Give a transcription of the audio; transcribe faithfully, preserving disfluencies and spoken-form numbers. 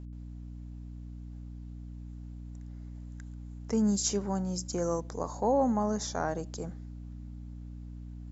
ты ничего не сделал плохого малышарики